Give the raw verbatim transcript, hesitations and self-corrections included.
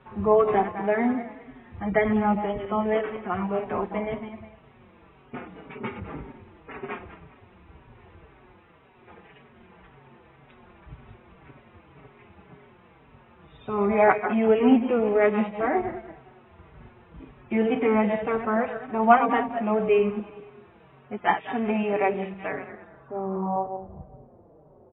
go that learn, and then you have to install it, so I'm going to open it. So you, are, you will need to register. You need to register first. The one that's loading is actually registered. So